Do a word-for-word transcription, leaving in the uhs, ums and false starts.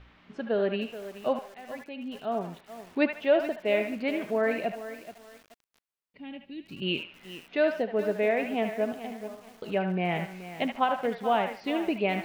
responsibility over everything he owned. With Joseph there, he didn't worry about what kind of food to eat. Joseph was a very handsome and young man, and Potiphar's wife soon began